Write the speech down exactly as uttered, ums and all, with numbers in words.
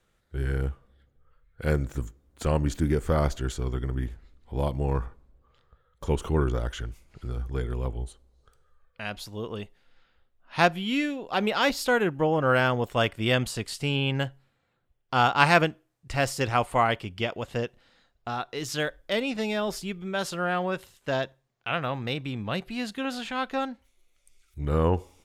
Yeah. And the zombies do get faster, so they're going to be a lot more close quarters action in the later levels. Absolutely. Have you, I mean, I started rolling around with like the M sixteen. Uh, I haven't tested how far I could get with it. Uh, is there anything else you've been messing around with that, I don't know, maybe might be as good as a shotgun? No.